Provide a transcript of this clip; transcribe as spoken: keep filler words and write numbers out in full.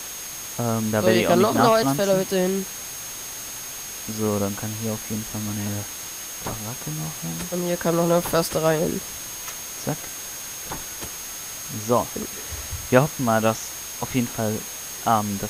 Ähm, da so, werde ich auch nicht nachpflanzen. Noch Holzfällerhütte hin. So, dann kann hier auf jeden Fall meine Baracke noch hin. Und hier kann noch eine Försterei hin. Zack. So. Wir hoffen mal, dass auf jeden Fall ähm, das